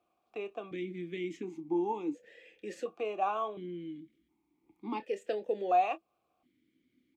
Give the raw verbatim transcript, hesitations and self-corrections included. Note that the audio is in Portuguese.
ter também vivências boas e superar um, uma questão como é,